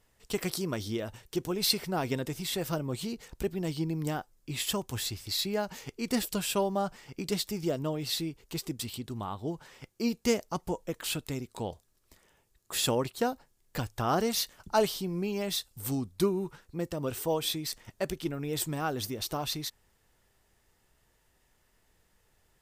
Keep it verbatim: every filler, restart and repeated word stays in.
Και κακή μαγεία, και πολύ συχνά για να τεθεί σε εφαρμογή πρέπει να γίνει μια ισόποση θυσία είτε στο σώμα, είτε στη διανόηση και στην ψυχή του μάγου, είτε από εξωτερικό. Ξόρκια, κατάρες, αλχημίες, βουντού, μεταμορφώσεις, επικοινωνίες με άλλες διαστάσεις.